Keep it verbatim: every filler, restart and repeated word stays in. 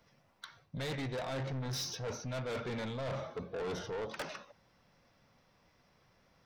Maybe the alchemist has never been in love, the boy thought.